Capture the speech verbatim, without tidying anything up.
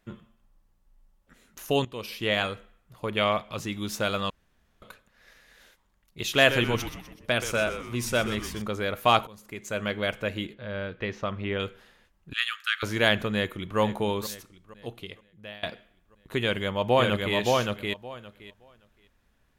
fontos jel, hogy a, az Eagles ellen a... És lehet, hogy most persze visszaemlékszünk, azért a Falcons-t kétszer megverte uh, Taysom Hill, lenyomták az iránytól nélküli Broncos-t, oké, okay. De könyörgöm, a bajnoki, a bajnoki,